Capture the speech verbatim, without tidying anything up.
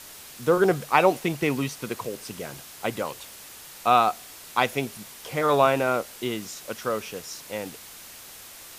they're going to, I don't think they lose to the Colts again. I don't. Uh, I think Carolina is atrocious, and